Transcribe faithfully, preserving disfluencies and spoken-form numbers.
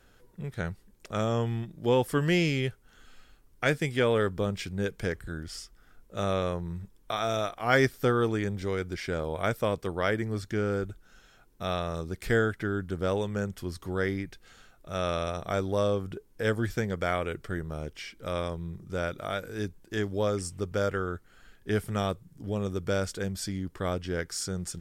Okay. Um, well, for me, I think y'all are a bunch of nitpickers. Um, uh, I thoroughly enjoyed the show. I thought the writing was good. Uh, the character development was great. Uh, I loved everything about it pretty much. Um, that I, it, it was the better, if not one of the best M C U projects since